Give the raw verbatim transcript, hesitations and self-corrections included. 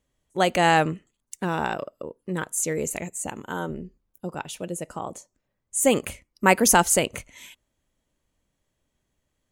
like a uh, not Sirius X M. Um, oh gosh, what is it called? Sync, Microsoft Sync.